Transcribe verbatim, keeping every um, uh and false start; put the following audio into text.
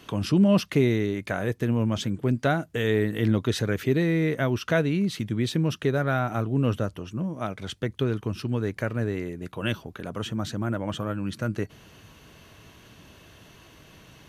consumos que cada vez tenemos más en cuenta. Eh, en lo que se refiere a Euskadi, si tuviésemos que dar a, a algunos datos, ¿no?, al respecto del consumo de carne de, de conejo, que la próxima semana vamos a hablar en un instante